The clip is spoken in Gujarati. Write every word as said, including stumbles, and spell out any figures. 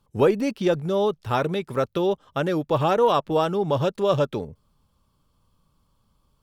વૈદિક યજ્ઞો, ધાર્મિક વ્રતો અને ઉપહારો આપવાનું મહત્ત્વ હતું.